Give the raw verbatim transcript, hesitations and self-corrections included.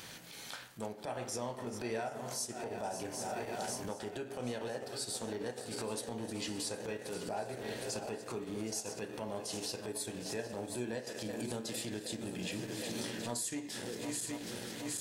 Donc par exemple, B A, c'est pour bague. Donc les deux premières lettres, ce sont les lettres qui correspondent au bijou. Ça peut être bague, ça peut être collier, ça peut être pendentif, ça peut être solitaire. Donc deux lettres qui identifient le type de bijou. Ensuite,